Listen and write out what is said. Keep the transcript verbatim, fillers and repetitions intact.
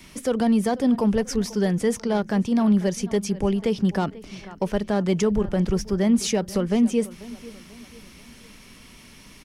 Este organizat în complexul studențesc la cantina Universității Politehnica. Oferta de joburi pentru studenți și absolvenți este